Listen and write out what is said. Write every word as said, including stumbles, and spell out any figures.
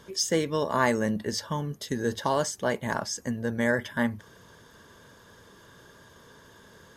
Cape Sable Island is home to the tallest lighthouse in the Maritime Peninsula.